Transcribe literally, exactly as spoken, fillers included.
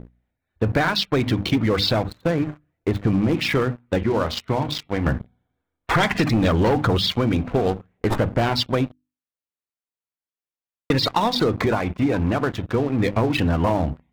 The best way to keep yourself safe is to make sure that you are a strong swimmer. Practicing a local swimming pool is the best way. It is also a good idea never to go in the ocean alone